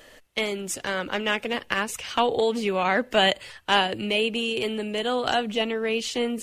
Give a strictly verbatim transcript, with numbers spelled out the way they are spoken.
And um, I'm not going to ask how old you are, but uh, maybe in the middle of generations,